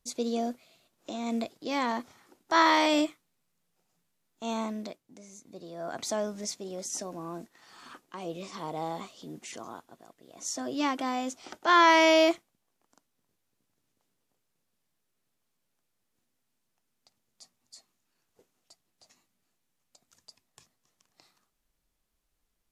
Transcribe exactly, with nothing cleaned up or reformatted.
this video. And yeah, bye. And this video, I'm sorry this video is so long. I just had a huge lot of L P S. So yeah, guys, bye.